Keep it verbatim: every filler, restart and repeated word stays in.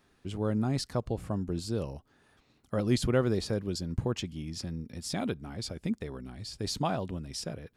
were a nice couple from Brazil, or at least whatever they said was in Portuguese, and it sounded nice. I think they were nice. They smiled when they said it.